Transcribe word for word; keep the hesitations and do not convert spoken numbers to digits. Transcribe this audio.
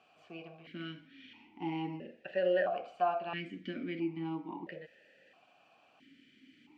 Sweden before. Um, I feel a little bit disorganised. I don't really know what we're going to